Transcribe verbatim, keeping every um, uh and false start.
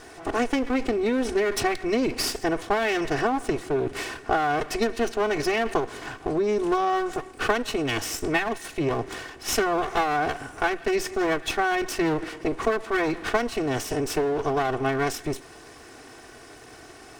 But I think we can use their techniques and apply them to healthy food. Uh, to give just one example, we love crunchiness, mouthfeel. So uh, I basically have tried to incorporate crunchiness into a lot of my recipes.